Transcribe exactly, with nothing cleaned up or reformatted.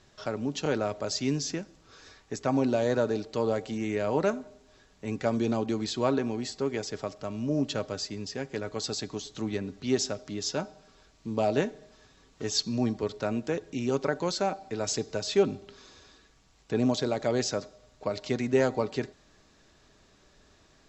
mucho de la paciencia. Estamos en la era del todo aquí y ahora. En cambio, en audiovisual hemos visto que hace falta mucha paciencia, que la cosa se construye en pieza a pieza, ¿vale? Es muy importante. Y otra cosa, la aceptación. Tenemos en la cabeza cualquier idea, cualquier